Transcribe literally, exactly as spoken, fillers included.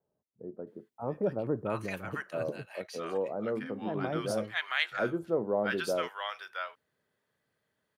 They, like, if I don't think I've ever I done don't think that. I've ever done Oh, that okay. actually. Well, I know Okay, some well, people I I know do some. that. I might I have. just know Ron I did just know that. Ron did that